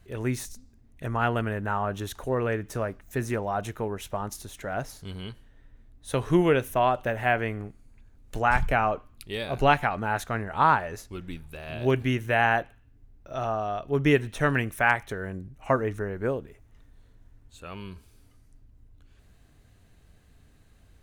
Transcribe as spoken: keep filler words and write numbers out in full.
at least in my limited knowledge, is correlated to like physiological response to stress. Mm-hmm. So who would have thought that having blackout, yeah. a blackout mask on your eyes would be that would be that uh, would be a determining factor in heart rate variability. Some